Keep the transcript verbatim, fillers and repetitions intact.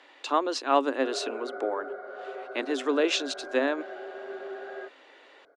Thomas Alva Edison was born, and his relations to them